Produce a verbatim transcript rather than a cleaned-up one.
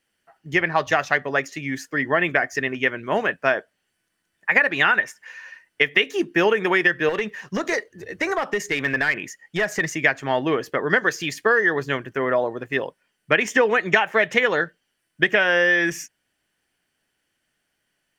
given how Josh Heupel likes to use three running backs at any given moment. But I got to be honest. If they keep building the way they're building, look at think about this, Dave, in the nineties. Yes, Tennessee got Jamal Lewis, but remember, Steve Spurrier was known to throw it all over the field. But he still went and got Fred Taylor because